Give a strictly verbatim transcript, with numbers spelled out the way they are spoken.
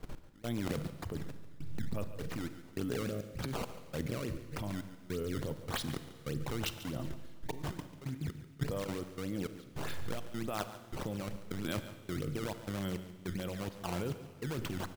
Längre perspektiv leder til en grei kan ødelegge i Kristian. Det er jo ingen ja, der kommer det var en gang mer om å ta det. Det var to